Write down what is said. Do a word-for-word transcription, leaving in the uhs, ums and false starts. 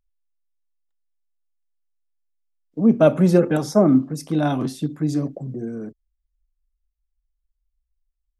Oui, pas plusieurs personnes, puisqu'il a reçu plusieurs coups de...